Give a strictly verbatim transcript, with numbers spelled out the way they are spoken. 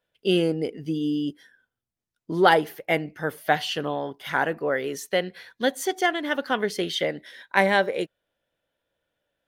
in the life and professional categories, then let's sit down and have a conversation. I have a